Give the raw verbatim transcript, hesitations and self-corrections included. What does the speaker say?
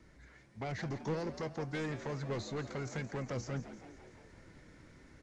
Baixa do colo para poder ir em Foz do Iguaçu fazer essa implantação.